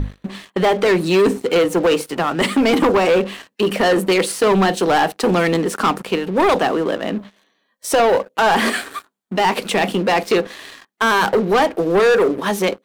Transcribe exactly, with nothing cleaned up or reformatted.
that their youth is wasted on them in a way, because there's so much left to learn in this complicated world that we live in. So, uh, backtracking back to, uh, what word was it?